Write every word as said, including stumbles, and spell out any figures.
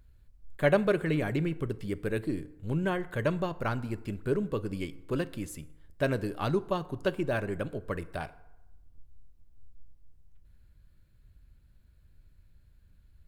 கடம்பர்களை அடிமைப்படுத்திய பிறகு, முன்னாள் கடம்பா பிராந்தியத்தின் பெரும்பகுதியை புலகேசி தனது அலுபா குத்தகைதாரரிடம் ஒப்படைத்தார்.